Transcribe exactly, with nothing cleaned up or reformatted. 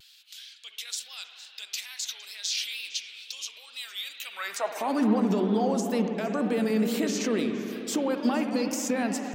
But guess what? The tax code has changed. Those ordinary income rates are probably one of the lowest they've ever been in history. So it might make sense